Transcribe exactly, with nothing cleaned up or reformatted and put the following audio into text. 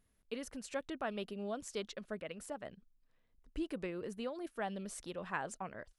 It is constructed by making one stitch and forgetting seven. The peekaboo is the only friend the mosquito has on Earth.